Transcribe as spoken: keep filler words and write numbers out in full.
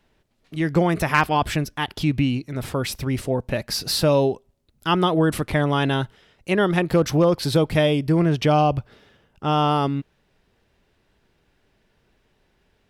you're going to have options at Q B in the first three, four picks. So I'm not worried for Carolina. Interim head coach Wilkes is okay, doing his job. Um,